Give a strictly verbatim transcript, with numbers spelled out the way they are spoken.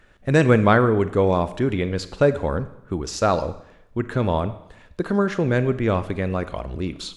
And then when Myra would go off duty and Miss Cleghorn, who was sallow, would come on, the commercial men would be off again like autumn leaves.